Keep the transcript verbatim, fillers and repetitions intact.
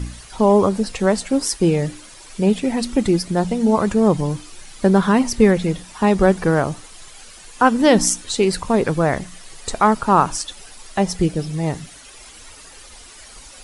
whole of this terrestrial sphere, nature has produced nothing more adorable than the high-spirited, high-bred girl. Of this she is quite aware. To our cost, I speak as a man.